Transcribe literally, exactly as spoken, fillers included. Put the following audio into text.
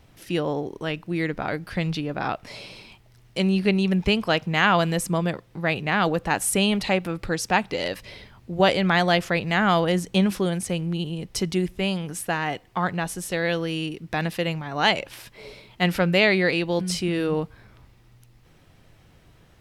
feel like weird about or cringy about. And you can even think like now in this moment right now with that same type of perspective, what in my life right now is influencing me to do things that aren't necessarily benefiting my life. And from there, you're able mm-hmm. to